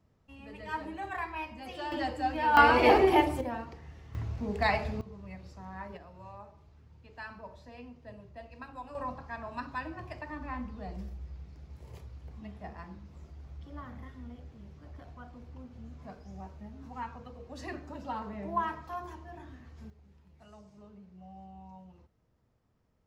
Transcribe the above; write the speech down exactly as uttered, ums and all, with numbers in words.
Kabinnya merameci. Jajal, jajal. Buka dulu pemirsa, ya Allah. Kita unboxing dan udan emang wongnya urung tekan omah, paling lagi tekan randuan. Negaan. Ki larang lek, kok gak kuat tuku iki. Gak kuat kan. Wong aku tuku sirkus lawe. Kuat to tapi ora. tiga puluh lima